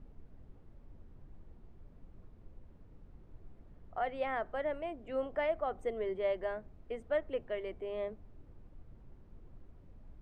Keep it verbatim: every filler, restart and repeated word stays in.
और यहाँ पर हमें जूम का एक ऑप्शन मिल जाएगा, इस पर क्लिक कर लेते हैं।